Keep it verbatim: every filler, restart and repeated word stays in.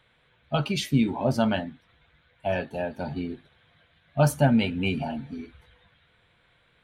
A kisfiú hazament, eltelt a hét, aztán még néhány hét.